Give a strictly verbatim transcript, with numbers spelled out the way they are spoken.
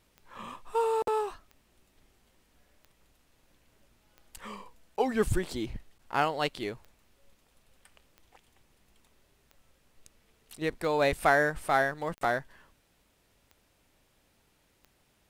Oh, you're freaky. I don't like you. Yep, go away. Fire, fire, more fire.